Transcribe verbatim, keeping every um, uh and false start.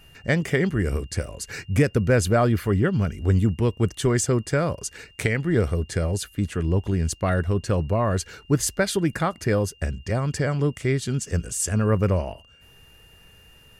and Cambria Hotels. Get the best value for your money when you book with Choice Hotels. Cambria Hotels feature locally inspired hotel bars with specialty cocktails and downtown locations in the center of it all.